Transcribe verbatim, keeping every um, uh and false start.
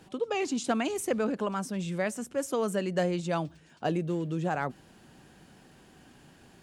Tudo bem, a gente também recebeu reclamações de diversas pessoas ali da região, ali do, do Jaraguá.